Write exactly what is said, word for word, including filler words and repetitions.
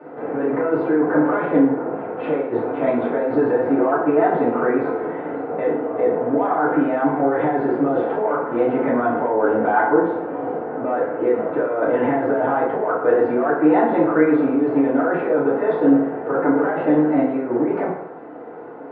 But it goes through compression change phases as the R P Ms increase. At, at one R P M, where it has its most torque, the engine can run forward and backwards, but it, uh, it has that high torque. But as the R P Ms increase, you use the inertia of the piston for compression, and you recompress.